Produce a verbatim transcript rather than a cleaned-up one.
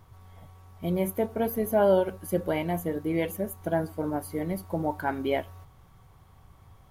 En este procesador se pueden hacer diversas transformaciones como cambiar